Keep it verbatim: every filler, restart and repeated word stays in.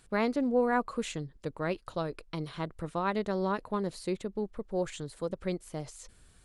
Brandon wore our cushion, the great cloak, and had provided a like one of suitable proportions for the princess.